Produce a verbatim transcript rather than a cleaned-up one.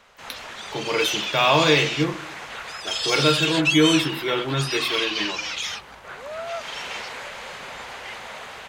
Como resultado de ello, la cuerda se rompió y sufrió algunas lesiones menores.